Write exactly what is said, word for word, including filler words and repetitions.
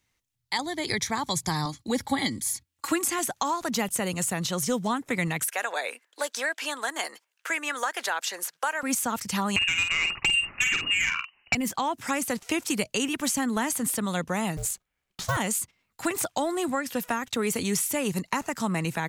Elevate your travel style with Quince. Quince has all the jet-setting essentials you'll want for your next getaway, like European linen, premium luggage options, buttery soft Italian, and is all priced at fifty to eighty percent less than similar brands. Plus, Quince only works with factories that use safe and ethical manufacturing